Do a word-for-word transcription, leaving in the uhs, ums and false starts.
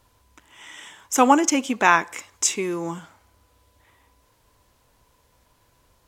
So I want to take you back to